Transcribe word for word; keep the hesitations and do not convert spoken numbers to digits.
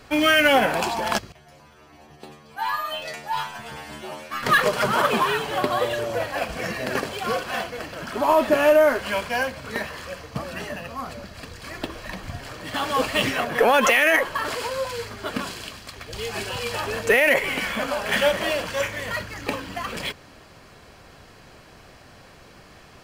winner! Come on, Tanner! You okay? Yeah. I'm okay. Come on, Tanner! Tanner! Jump in, jump in.